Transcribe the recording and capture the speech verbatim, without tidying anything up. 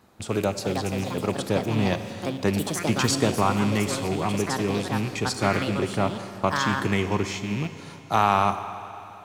Konsolidace v zemích Evropské unie. Teď ty české plány nejsou ambiciózní, Česká republika patří k nejhorším a